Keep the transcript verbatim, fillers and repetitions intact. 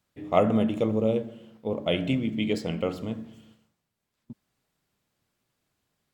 hard medical हो रहा है और आईटीबीपी के सेंटर्स में